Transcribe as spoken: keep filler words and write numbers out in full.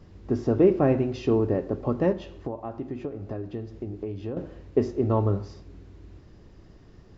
The survey findings show that the potential for artificial intelligence in Asia is enormous.